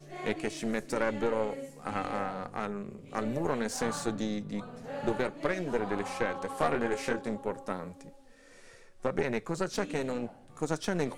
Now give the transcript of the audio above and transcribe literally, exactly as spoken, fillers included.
e che ci metterebbero a, a, al, al muro, nel senso di, di dover prendere delle scelte, fare delle scelte importanti. Va bene, cosa c'è che non, cosa c'è nel